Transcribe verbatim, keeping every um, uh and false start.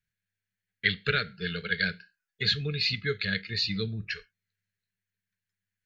El Prat de Llobregat es un municipio que ha crecido mucho.